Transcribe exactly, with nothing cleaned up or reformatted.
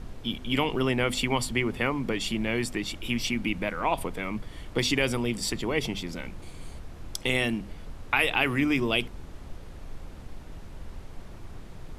you, you don't really know if she wants to be with him, but she knows that she, he, she would be better off with him, but she doesn't leave the situation she's in. And I, I really like